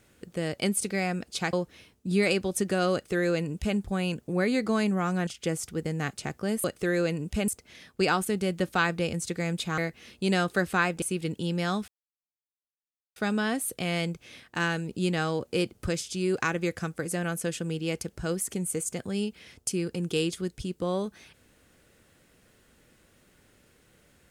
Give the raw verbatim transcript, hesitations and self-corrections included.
the Instagram check, you're able to go through and pinpoint where you're going wrong on just within that checklist. Put through and pin. We also did the five day Instagram challenge. You know, for five days, received an email from us, and um, you know, it pushed you out of your comfort zone on social media to post consistently, to engage with people.